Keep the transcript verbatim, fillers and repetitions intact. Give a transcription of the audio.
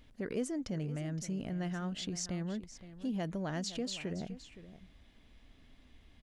"There isn't any Mamsie in the house," she stammered. "He had the last yesterday."